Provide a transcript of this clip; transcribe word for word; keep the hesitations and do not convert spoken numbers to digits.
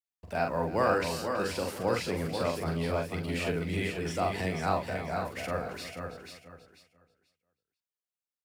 that or worse, or worse, still forcing himself on you, I think you should immediately stop hanging out, hang out for starters.